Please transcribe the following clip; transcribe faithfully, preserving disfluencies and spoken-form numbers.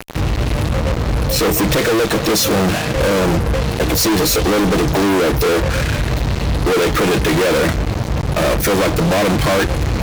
So if we take a look at this one, um, I can see just a little bit of glue right there where they put it together. Uh, it feels like the bottom part